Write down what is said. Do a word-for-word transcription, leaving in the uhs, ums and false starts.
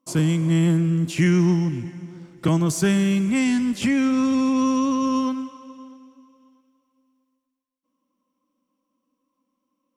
Sing in tune, gonna sing in tune.